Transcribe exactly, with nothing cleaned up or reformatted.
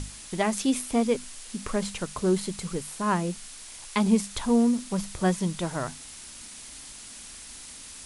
But as he said it, he pressed her closer to his side, and his tone was pleasant to her.